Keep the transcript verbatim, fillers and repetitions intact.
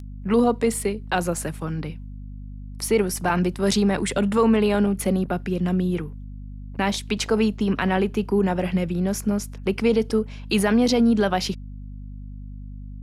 dluhopisy a zase fondy. V Sirus vám vytvoříme už od dvou milionů cenný papír na míru. Náš špičkový tým analytiků navrhne výnosnost, likviditu i zaměření dle vašich